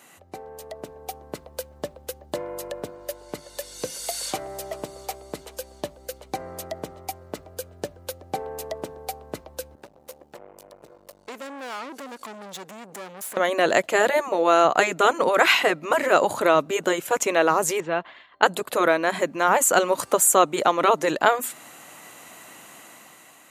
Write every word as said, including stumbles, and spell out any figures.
عودة لكم من جديد مستمعينا الأكارم، وأيضا أرحب مرة أخرى بضيفتنا العزيزة الدكتورة ناهد ناعس المختصة بأمراض الأنف